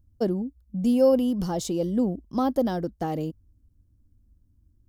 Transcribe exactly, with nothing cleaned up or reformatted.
ಅವರು ದಿಯೋರಿ ಭಾಷೆಯಲ್ಲೂ ಮಾತನಾಡುತ್ತಾರೆ.